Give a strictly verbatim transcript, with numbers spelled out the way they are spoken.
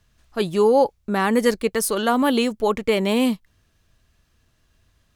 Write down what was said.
ஐயோ, மேனேஜர் கிட்ட சொல்லாம லீவ் போட்டுட்டேனே.